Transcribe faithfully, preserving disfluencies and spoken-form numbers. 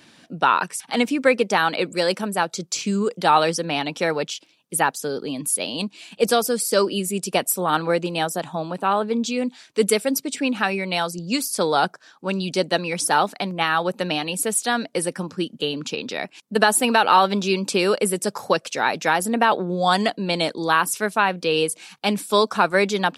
box. And if you break it down, it really comes out to two dollars a manicure, which is absolutely insane. It's also so easy to get salon-worthy nails at home with Olive and June. The difference between how your nails used to look when you did them yourself and now with the Mani system is a complete game changer. The best thing about Olive and June too is it's a quick dry. Dries in about one minute, lasts for five days, and full coverage in up